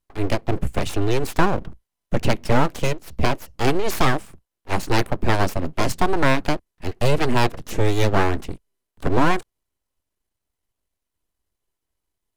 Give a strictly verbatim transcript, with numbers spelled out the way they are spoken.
and get them professionally installed. Protect your kids, pets, and yourself. Our snake repellers are the best on the market and even have a two-year warranty. For more